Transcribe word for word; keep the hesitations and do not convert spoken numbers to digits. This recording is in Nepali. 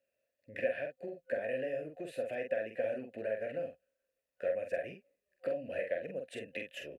ग्राहकको कार्यालयहरूको सफाई तालिकाहरू पूरा गर्न कर्मचारी कम भएकाले म चिन्तित छु।